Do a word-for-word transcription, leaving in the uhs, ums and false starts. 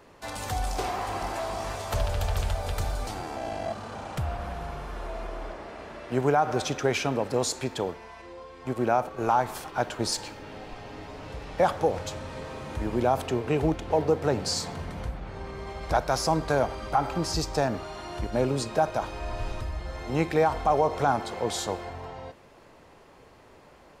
You will have the situation of the hospital. You will have life at risk. Airport, you will have to reroute all the planes. Data center, banking system, you may lose data. Nuclear power plant also.